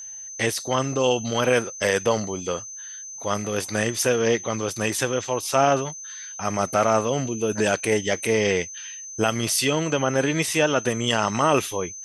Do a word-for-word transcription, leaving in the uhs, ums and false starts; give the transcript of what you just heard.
Es cuando muere eh, Dumbledore. Cuando Snape se ve, cuando Snape se ve forzado a matar a Dumbledore de aquella que la misión de manera inicial la tenía Malfoy,